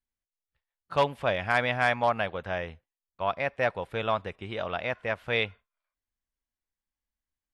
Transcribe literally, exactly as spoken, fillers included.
không phẩy hai hai mol này của thầy có ét tê của phenol thì ký hiệu là ét tê phê.